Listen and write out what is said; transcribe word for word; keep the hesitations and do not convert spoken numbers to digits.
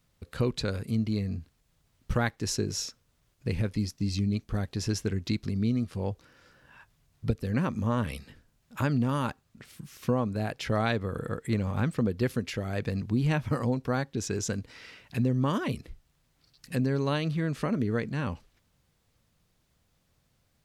Lakota Indian practices. They have these these unique practices that are deeply meaningful, but they're not mine. I'm not f- from that tribe, or, or you know, I'm from a different tribe, and we have our own practices, and and they're mine, and they're lying here in front of me right now.